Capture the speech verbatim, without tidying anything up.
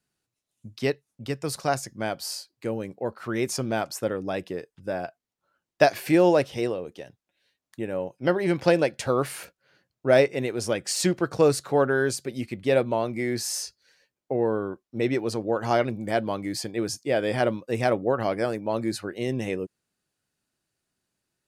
get get those classic maps going, or create some maps that are like it, that that feel like Halo again. You know, remember even playing like Turf, right? And it was like super close quarters, but you could get a mongoose, or maybe it was a warthog. I don't think they had mongoose, and it was yeah they had a they had a warthog. I don't think mongoose were in Halo.